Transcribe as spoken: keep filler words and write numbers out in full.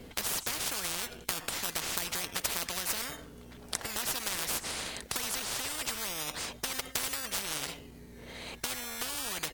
especially their carbohydrate metabolism. Muscle mass plays a huge role in energy, in mood,